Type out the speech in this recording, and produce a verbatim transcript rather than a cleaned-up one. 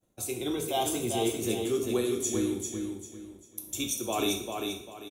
Fasting, intermittent fasting is a, is a good way to teach the body